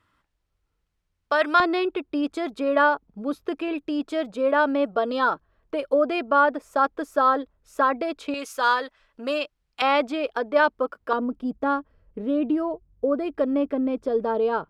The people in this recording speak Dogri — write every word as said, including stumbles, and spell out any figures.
परमानैंट टीचर जेह्ड़ा मुस्तकिल टीचर जेह्ड़ा में बनेआ ते ओह्दे बाद सत्त साल साड्डे छे साल में ऐज ए अध्यापक कम्म कीता रेडियो ओह्दे कन्नै कन्नै चलदा रेहा